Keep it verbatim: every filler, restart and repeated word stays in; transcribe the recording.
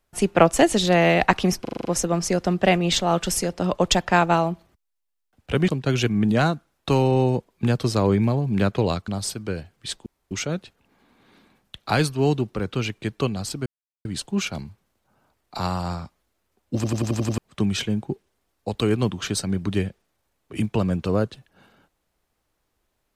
proces, že akým spôsobom si o tom premýšľal, čo si od toho očakával? Premýšľam tak, že mňa to, mňa to zaujímalo, mňa to lák na sebe vyskúšať. Aj z dôvodu preto, že keď to na sebe vyskúšam a v tú myšlienku, o to jednoduchšie sa mi bude implementovať